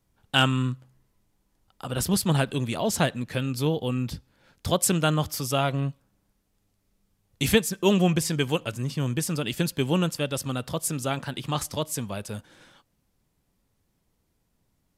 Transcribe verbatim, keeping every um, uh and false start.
Ähm, aber das muss man halt irgendwie aushalten können so und trotzdem dann noch zu sagen, ich finde es irgendwo ein bisschen bewundernswert, also nicht nur ein bisschen, sondern ich finde es bewundernswert, dass man da trotzdem sagen kann, ich mache es trotzdem weiter.